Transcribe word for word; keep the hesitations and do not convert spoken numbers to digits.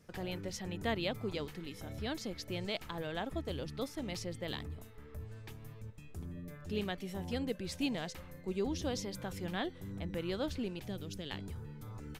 caliente sanitaria cuya utilización se extiende a lo largo de los doce meses del año. Climatización de piscinas, cuyo uso es estacional en periodos limitados del año.